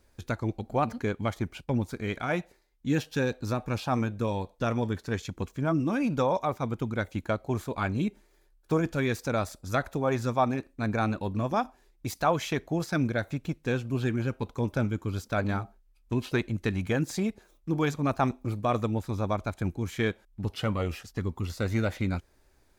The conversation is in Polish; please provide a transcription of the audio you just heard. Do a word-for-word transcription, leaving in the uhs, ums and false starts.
taką okładkę właśnie przy pomocy A I. Jeszcze zapraszamy do darmowych treści pod filmem, no i do alfabetu grafika kursu Ani, który to jest teraz zaktualizowany, nagrany od nowa i stał się kursem grafiki też w dużej mierze pod kątem wykorzystania sztucznej inteligencji, no bo jest ona tam już bardzo mocno zawarta w tym kursie, bo trzeba już z tego korzystać, nie da się inaczej.